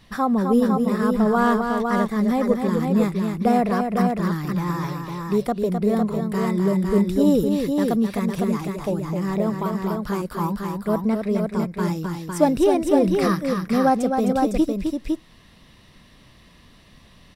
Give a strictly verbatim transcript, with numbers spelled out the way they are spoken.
เข้ามาวิ่งนะคะเพราะว่าอาจจะทำให้บุตรหลานเนี่ยได้รับอันตรายได้นี่ก็เป็นเรื่องของการลงพื้นที่แล้วก็มีการขยายผลนะคะเรื่องความปลอดภัยของรถนักเรียนต่อไปส่วนที่อื่นๆค่ะไม่ว่าจะเป็นที่พิพิธ